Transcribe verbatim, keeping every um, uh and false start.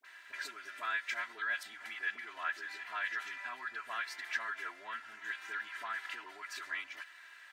Exo is a five-traveler S U V that utilizes a hydrogen-powered device to charge a one hundred thirty-five kilowatt arrangement.